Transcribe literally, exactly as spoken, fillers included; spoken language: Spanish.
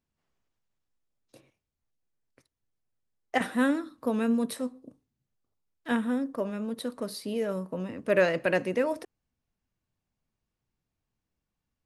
Ajá, come mucho, ajá, come muchos cocidos, come, pero eh, para ti te gusta.